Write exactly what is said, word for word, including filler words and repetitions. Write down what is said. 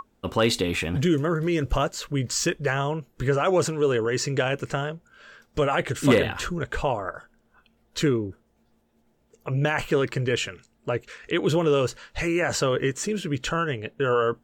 the PlayStation. Dude, remember me and Putz? We'd sit down, because I wasn't really a racing guy at the time, but I could fucking yeah. tune a car to immaculate condition. Like, it was one of those, hey, yeah, so it seems to be turning, or